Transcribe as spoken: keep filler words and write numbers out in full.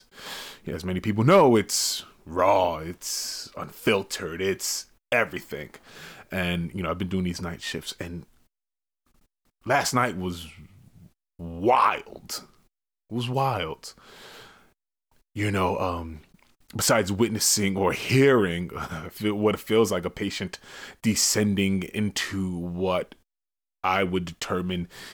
as many people know, it's raw, it's unfiltered, it's everything. And, you know, I've been doing these night shifts, and last night was wild. It was wild. You know, um, besides witnessing or hearing what it feels like, a patient descending into what I would determine